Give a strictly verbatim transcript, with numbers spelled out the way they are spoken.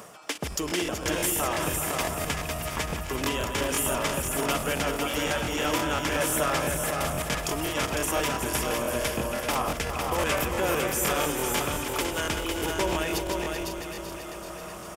Tumia pesa, tumia pesa, unapenda kulia lia una pesa, tumia pesa ya kuzoe. Ah, oya Dar es Salaam, kuna nini uko maisha?